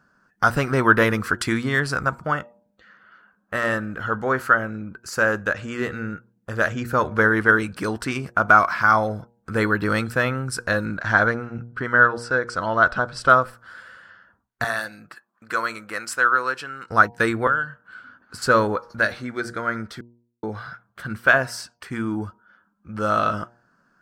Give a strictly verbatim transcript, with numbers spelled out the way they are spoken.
I think they were dating for two years at that point. And her boyfriend said that he didn't, that he felt very, very guilty about how they were doing things and having premarital sex and all that type of stuff and going against their religion like they were. So that he was going to confess to the